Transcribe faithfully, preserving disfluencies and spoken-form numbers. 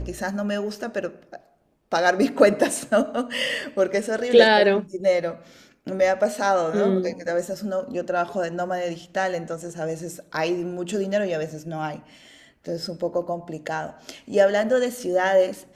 quizás no me gusta, pero pagar mis cuentas, ¿no? Porque es horrible estar sin Claro. dinero. Me ha pasado, ¿no? Porque Mm, a veces uno, yo trabajo de nómada digital, entonces a veces hay mucho dinero y a veces no hay. Entonces es un poco complicado. Y hablando de ciudades,